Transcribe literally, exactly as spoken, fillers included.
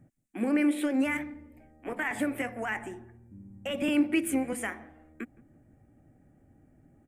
Moi-même, Sonia, mon pas, je me fais quoi? Aidez un petit pour ça.